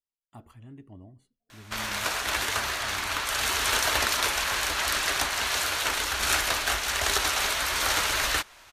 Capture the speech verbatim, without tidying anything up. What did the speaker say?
Après l'indépendance, le